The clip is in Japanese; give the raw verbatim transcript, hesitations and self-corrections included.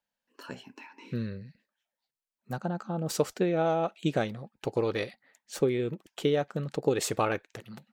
大変だよね。うん。なかなかあのソフトウェア以外のところで、そういう契約のところで縛られてたりも